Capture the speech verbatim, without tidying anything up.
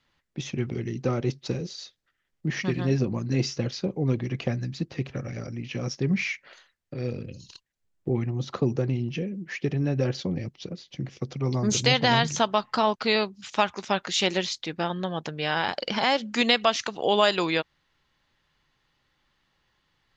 Bir süre böyle idare edeceğiz. Hı Müşteri hı. ne zaman ne isterse ona göre kendimizi tekrar ayarlayacağız demiş. Ee, Boynumuz kıldan ince. Müşteri ne derse onu yapacağız. Çünkü faturalandırma Müşteri de her falan gibi. sabah kalkıyor farklı farklı şeyler istiyor. Ben anlamadım ya. Her güne başka bir olayla uyanıyor.